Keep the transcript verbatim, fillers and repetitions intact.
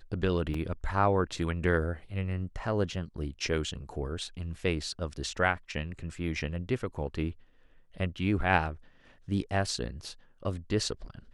ability, a power to endure in an intelligently chosen course in face of distraction, confusion, and difficulty, and you have the essence of discipline.